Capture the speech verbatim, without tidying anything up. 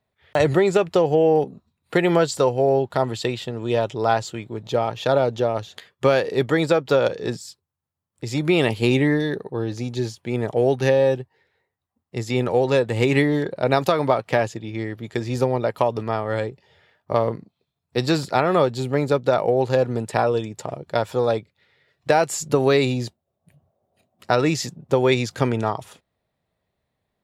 It brings up the whole, pretty much the whole conversation we had last week with Josh. Shout out Josh. But it brings up the, is, is he being a hater or is he just being an old head? Is he an old head hater? And I'm talking about Cassidy here because he's the one that called them out, right? Um, it just, I don't know, it just brings up that old head mentality talk. I feel like that's the way he's, at least the way he's coming off.